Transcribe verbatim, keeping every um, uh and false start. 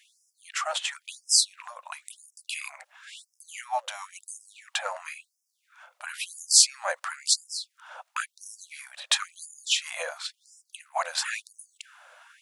You trust your absolutely, the king. You will do what you tell me. But if you can see my princess, I beg you to tell me who she is and what has happened.